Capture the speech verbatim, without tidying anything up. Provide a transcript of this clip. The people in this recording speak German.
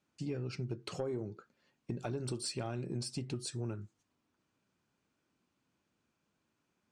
erzieherischen Betreuung in allen sozialen Institutionen.